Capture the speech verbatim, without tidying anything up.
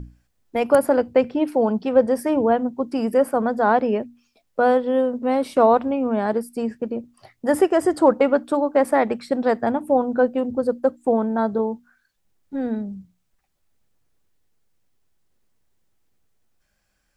मेरे को ऐसा लगता है कि फोन की वजह से ही हुआ है। मेरे को चीजें समझ आ रही है, पर मैं श्योर नहीं हूँ यार इस चीज के लिए। जैसे कैसे छोटे बच्चों को कैसा एडिक्शन रहता है ना फोन का, कि उनको जब तक फोन ना दो। हम्म।